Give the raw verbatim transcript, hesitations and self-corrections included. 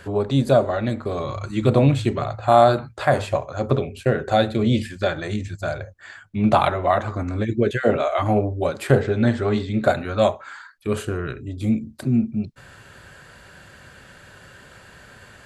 我弟在玩那个一个东西吧，他太小了，他不懂事儿，他就一直在雷，一直在雷。我们打着玩儿他可能雷过劲儿了。然后我确实那时候已经感觉到，就是已经嗯嗯